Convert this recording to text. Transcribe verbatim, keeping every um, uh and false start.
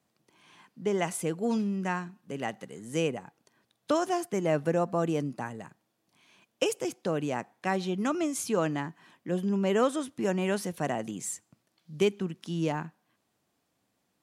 de la segunda, de la tercera, todas de la Europa oriental. Esta historia casi no menciona los numerosos pioneros sefaradíes de Turquía,